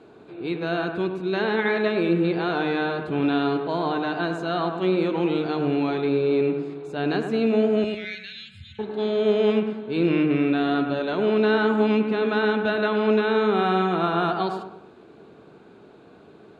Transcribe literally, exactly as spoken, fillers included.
إذا تتلى عليه آياتنا قال أساطير الأولين سنسمه على الخرطوم إنا بلوناهم كما بلونا